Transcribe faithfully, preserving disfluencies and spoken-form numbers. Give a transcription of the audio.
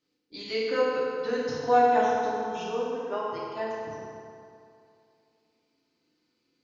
Il écope deux trois cartons jaunes lors des quatre premiers matchs.